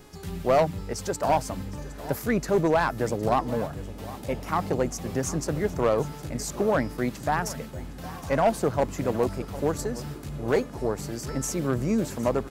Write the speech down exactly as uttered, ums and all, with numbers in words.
Well, it's just awesome. The free Tobu app does a lot more. It calculates the distance of your throw and scoring for each basket. It also helps you to locate courses, rate courses, and see reviews from other